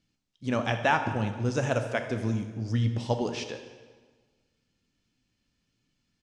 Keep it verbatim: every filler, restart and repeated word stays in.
you know, at that point, Liza had effectively republished it.